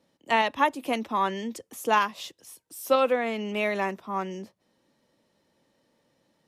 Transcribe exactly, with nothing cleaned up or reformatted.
uh, Patty Ken Pond slash Southern Maryland Pond.